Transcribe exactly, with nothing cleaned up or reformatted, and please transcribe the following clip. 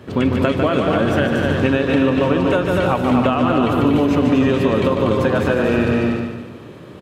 Tal cual, en, el, en los noventa abundaban los full motion videos, sobre todo con el Sega C D.